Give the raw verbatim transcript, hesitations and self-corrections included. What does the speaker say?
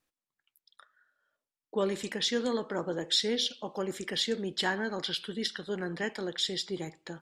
Qualificació de la prova d'accés o qualificació mitjana dels estudis que donen dret a l'accés directe.